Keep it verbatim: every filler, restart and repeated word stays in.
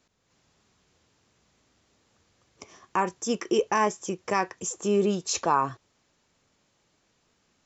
artik и asti ка истеричка